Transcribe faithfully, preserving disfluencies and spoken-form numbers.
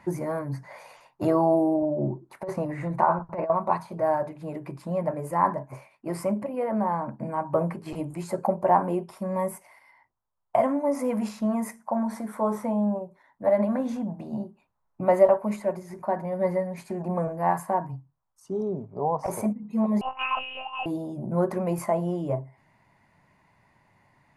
doze anos, eu, tipo assim, eu juntava, pegava uma parte da, do dinheiro que eu tinha, da mesada, e eu sempre ia na, na banca de revista comprar meio que umas. Eram umas revistinhas como se fossem. Não era nem mais gibi, mas era com histórias em quadrinhos, mas era no estilo de mangá, sabe? Sim, Aí nossa. sempre tinha umas. E no outro mês saía.